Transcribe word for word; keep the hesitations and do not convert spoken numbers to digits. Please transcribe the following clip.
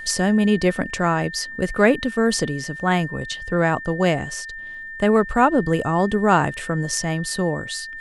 So many different tribes, with great diversities of language throughout the West. They were probably all derived from the same source.